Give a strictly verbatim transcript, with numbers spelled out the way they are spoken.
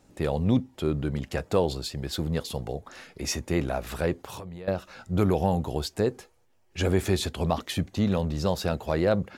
C'était en août deux mille quatorze, si mes souvenirs sont bons, et c'était la vraie première de Laurent Grossetête. J'avais fait cette remarque subtile en disant « c'est incroyable,